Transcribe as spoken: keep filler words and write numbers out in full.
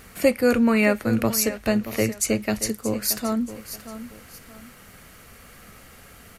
Ffigwr mwyaf yn bosib benthyg tuag at y gost hon.